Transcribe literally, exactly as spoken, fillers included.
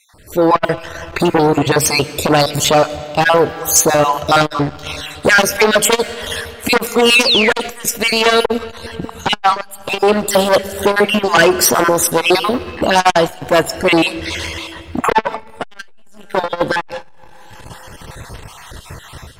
for people who just say, can I shout out? So, um, yeah, that's pretty much it. Feel free to like this video. Uh, let's aim to hit thirty likes on this video. Uh, I think that's pretty cool. Uh, easy goal, but